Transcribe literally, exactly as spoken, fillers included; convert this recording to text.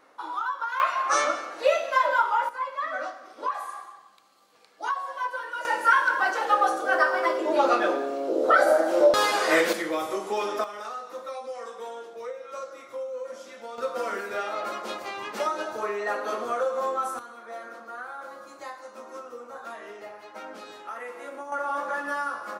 अरे ते मोडो का ना